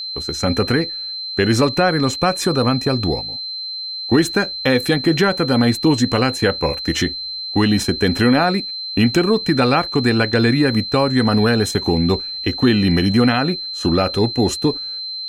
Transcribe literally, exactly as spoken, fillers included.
sessantatré, per esaltare lo spazio davanti al Duomo. Questa è fiancheggiata da maestosi palazzi a portici, quelli settentrionali interrotti dall'arco della Galleria Vittorio Emanuele secondo e quelli meridionali, sul lato opposto,